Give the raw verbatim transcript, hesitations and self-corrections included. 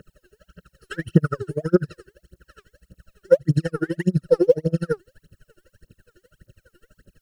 preaching of His Word. Let's begin reading.